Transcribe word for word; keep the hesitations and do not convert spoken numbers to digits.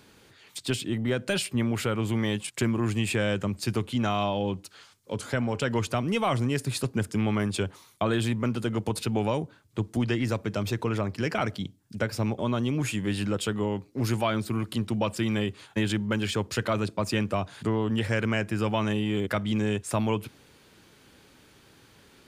Przecież jakby ja też nie muszę rozumieć, czym różni się tam cytokina od, od chemo czegoś tam. Nieważne, nie jest to istotne w tym momencie, ale jeżeli będę tego potrzebował, to pójdę i zapytam się koleżanki lekarki. I tak samo ona nie musi wiedzieć, dlaczego używając rurki intubacyjnej, jeżeli będziesz chciał przekazać pacjenta do niehermetyzowanej kabiny samolotu,